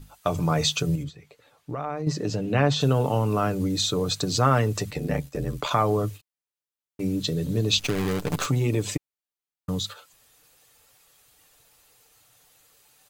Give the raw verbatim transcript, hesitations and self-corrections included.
of Maestro Music. Rise is a national online resource designed to connect and empower and administrative and creative professionals